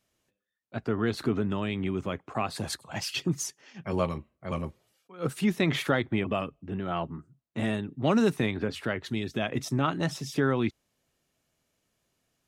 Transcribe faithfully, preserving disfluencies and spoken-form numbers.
at the risk of annoying you with like process questions. I love them. I love them. A few things strike me about the new album. And one of the things that strikes me is that it's not necessarily